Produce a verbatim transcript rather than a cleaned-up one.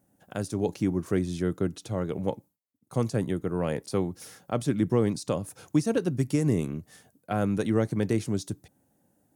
as to what keyword phrases you're going to target and what content you're going to write. So absolutely brilliant stuff. We said at the beginning um, that your recommendation was to